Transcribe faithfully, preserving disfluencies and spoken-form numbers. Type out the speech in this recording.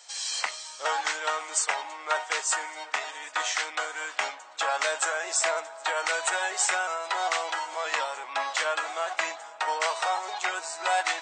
Ölürəm son nəfəsim bir düşünürdüm. Gələcəksən, gələcəksən, amma yarım gəlmədin. Bu axan gözləri